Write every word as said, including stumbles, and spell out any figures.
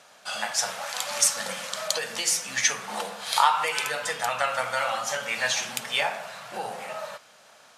नक्सलवाद इसमें नहीं, तो दिस यू शुड नो। आपने एकदम से धड़ धड़ धड़ धड़ आंसर देना शुरू किया, वो हो गया।